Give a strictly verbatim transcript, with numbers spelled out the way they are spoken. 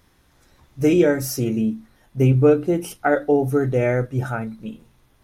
They are silly. They buckets are over there behind me.